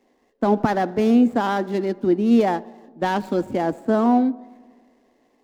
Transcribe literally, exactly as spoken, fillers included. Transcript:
Então, parabéns à diretoria da associação,